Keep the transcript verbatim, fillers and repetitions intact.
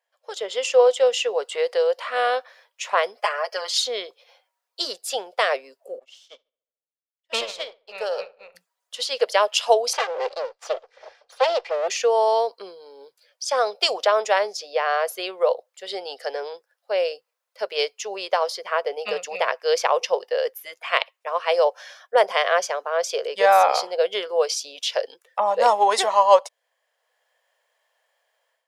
或者是说，就是我觉得它传达的是意境大于故事，就是一个、嗯嗯嗯、就是一个比较抽象的意境。所以比如说嗯，像第五张专辑啊 Zero， 就是你可能会特别注意到是他的那个主打歌小丑的姿态、嗯嗯、然后还有乱弹阿翔帮他写了一个词、yeah. 是那个日落西沉。哦，那我一直好好听。